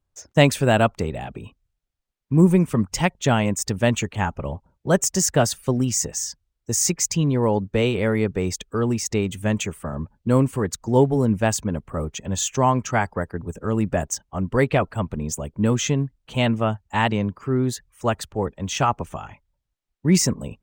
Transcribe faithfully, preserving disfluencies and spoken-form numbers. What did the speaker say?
Thanks for that update, Abby. Moving from tech giants to venture capital, let's discuss Felicis, the sixteen-year-old Bay Area-based early-stage venture firm known for its global investment approach and a strong track record with early bets on breakout companies like Notion, Canva, Adyen, Cruise, Flexport, and Shopify. Recently,